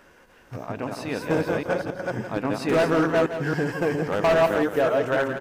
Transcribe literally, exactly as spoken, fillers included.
Uh, I don't see it. I don't see it. Driver, driver, driver.